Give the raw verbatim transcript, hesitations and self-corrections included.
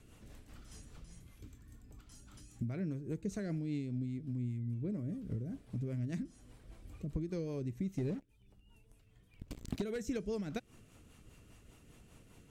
Vale, no, no es que se haga muy, muy, muy, muy bueno, ¿eh? La verdad, no te voy a engañar. Está un poquito difícil, ¿eh? Quiero ver si lo puedo matar.